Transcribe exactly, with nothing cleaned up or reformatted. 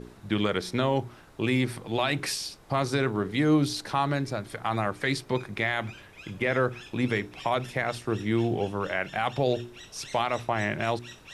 do let us know. Leave likes, positive reviews, comments on, on our Facebook, Gab, Getter. Leave a podcast review over at Apple, Spotify, and else.